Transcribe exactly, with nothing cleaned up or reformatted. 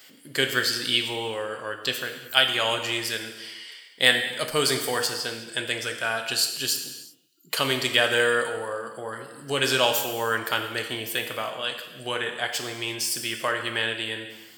good versus evil or, or different ideologies and and opposing forces and, and things like that. Just just coming together, or or what is it all for, and kind of making you think about like what it actually means to be a part of humanity and